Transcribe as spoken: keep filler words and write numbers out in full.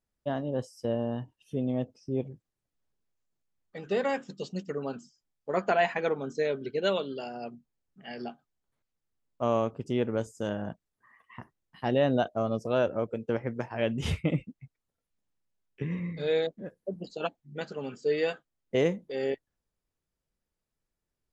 يعني بس آه، في انميات كتير. انت ايه رايك في التصنيف الرومانسي؟ اتفرجت على اي حاجه رومانسيه قبل كده ولا يعني لا؟ اه كتير بس آه، ح- حاليا لا، وانا صغير اه كنت بحب الحاجات دي. أه، بحب الصراحه الافلام الرومانسيه. ايه؟ أه،